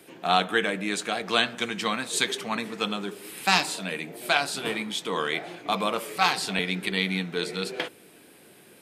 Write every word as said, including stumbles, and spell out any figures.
Uh, great ideas guy. Glenn going to join us six twenty with another fascinating, fascinating story about a fascinating Canadian business.